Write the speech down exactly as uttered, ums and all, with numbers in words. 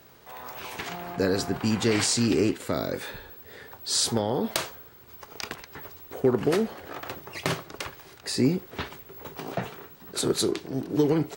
That is the B J C eighty-five. Small, portable. See? So it's a little one.